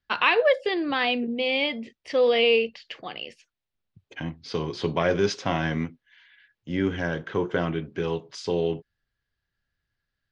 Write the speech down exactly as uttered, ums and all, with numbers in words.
I was in my mid to late twenties. Okay. So, so by this time, you had co-founded, built, sold